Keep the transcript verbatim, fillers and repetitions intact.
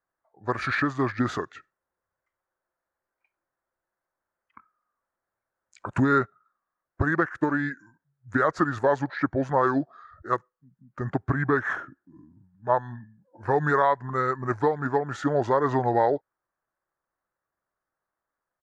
verši šest až desať. A tu je príbeh, ktorý viacerí z vás určite poznajú. Ja tento príbeh mám veľmi rád, mne, mne veľmi, veľmi silno zarezonoval.